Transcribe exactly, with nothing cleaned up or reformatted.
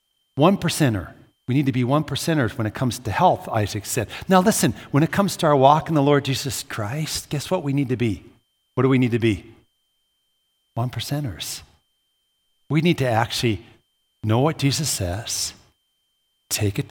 One percenter. We need to be one percenters when it comes to health, Isaac said. Now listen, when it comes to our walk in the Lord Jesus Christ, guess what we need to be? What do we need to be? One percenters. We need to actually know what Jesus says, take it